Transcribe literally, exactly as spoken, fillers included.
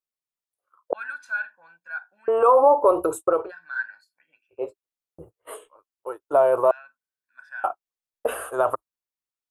O luchar contra un lobo con tus propias manos. La verdad, o sea, la